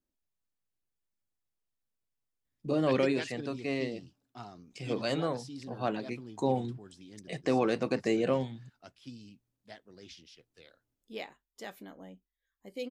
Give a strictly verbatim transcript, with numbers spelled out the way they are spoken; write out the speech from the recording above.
Bueno, I bro, think yo that's going to siento be a que, key. Um, que you know, bueno, season, ojalá que con este boleto que te dieron. A key that relationship there. Yeah, definitely. I think